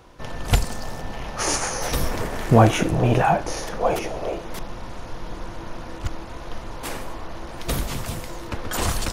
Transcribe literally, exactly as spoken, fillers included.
Why shoot me, lads? Why shoot me?